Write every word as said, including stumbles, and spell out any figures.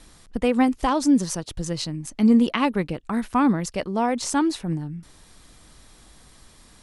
But they rent thousands of such positions, and in the aggregate, our farmers get large sums from them.